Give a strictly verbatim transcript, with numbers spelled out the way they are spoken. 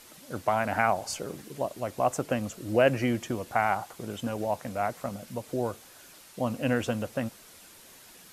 or buying a house, or like lots of things wedge you to a path where there's no walking back from it before one enters into things